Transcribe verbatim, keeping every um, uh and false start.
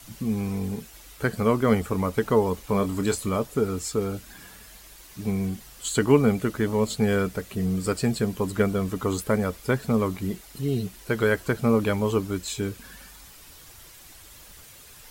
technologią, informatyką od ponad dwudziestu lat z szczególnym tylko i wyłącznie takim zacięciem pod względem wykorzystania technologii i tego, jak technologia może być